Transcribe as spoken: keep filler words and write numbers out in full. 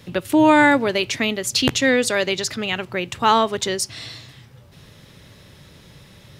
before? Were they trained as teachers, or are they just coming out of grade twelve, which is